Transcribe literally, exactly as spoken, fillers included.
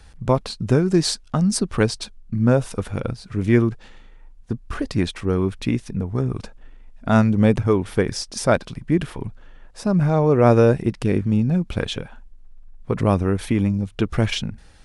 But though this unsuppressed mirth of hers revealed the prettiest row of teeth in the world, and made the whole face decidedly beautiful, somehow or other it gave me no pleasure, but rather a feeling of depression.